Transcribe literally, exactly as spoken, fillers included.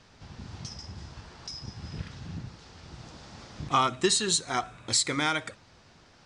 Uh, this is a, a schematic